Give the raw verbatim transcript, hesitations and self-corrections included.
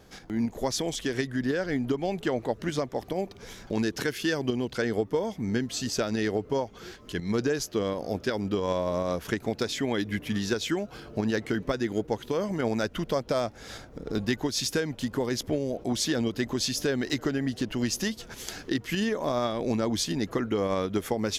Une croissance qui est régulière et une demande qui est encore plus importante. On est très fiers de notre aéroport, même si c'est un aéroport qui est modeste en termes de fréquentation et d'utilisation. On n'y accueille pas des gros porteurs, mais on a tout un tas d'écosystèmes qui correspondent aussi à notre écosystème économique et touristique. Et puis, on a aussi une école de, de formation